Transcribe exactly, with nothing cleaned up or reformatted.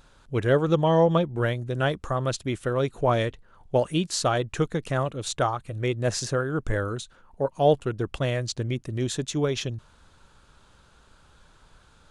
Whatever the morrow might bring, the night promised to be fairly quiet, while each side took account of stock and made necessary repairs, or altered their plans to meet the new situation.